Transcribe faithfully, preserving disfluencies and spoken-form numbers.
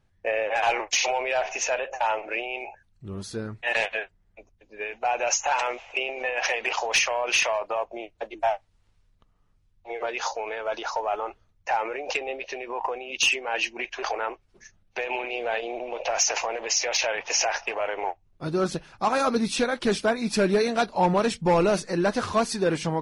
هر شما میرفتی سر تمرین، درسته، بعد از تمرین خیلی خوشحال شاداب میمدی میمدی خونه، ولی خب الان تمرین که نمیتونی بکنی، چی مجبوری توی خونم بمونی و این متاسفانه بسیار شرایط سختی برای ما. درسته. آقای عابدی چرا کشور ایتالیا اینقدر آمارش بالاست؟ علت خاصی داره شما